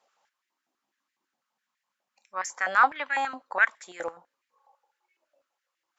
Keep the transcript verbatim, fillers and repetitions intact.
восстанавливаем квартиру